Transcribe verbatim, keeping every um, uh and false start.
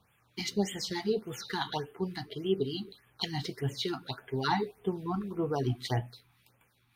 És necessari buscar el punt d'equilibri en la situació actual d'un món globalitzat.